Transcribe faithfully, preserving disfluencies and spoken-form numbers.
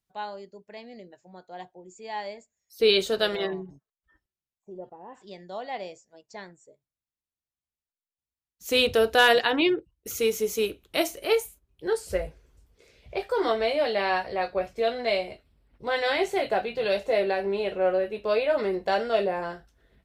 pago YouTube Premium y me fumo todas las publicidades, Sí, yo pero también. si lo pagás y en dólares, no hay chance. Sí, total. A mí, sí, sí, sí. Es, es, no sé. Es como medio la, la cuestión de. Bueno, es el capítulo este de Black Mirror, de tipo ir aumentando la,